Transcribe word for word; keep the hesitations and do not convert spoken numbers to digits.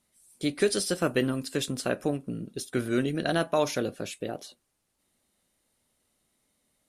Die kürzeste Verbindung zwischen zwei Punkten ist gewöhnlich mit einer Baustelle versperrt.